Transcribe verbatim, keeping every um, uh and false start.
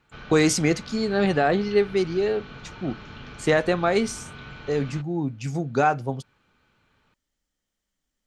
Conhecimento que, na verdade, deveria, tipo, ser até mais, é, eu digo, divulgado, vamos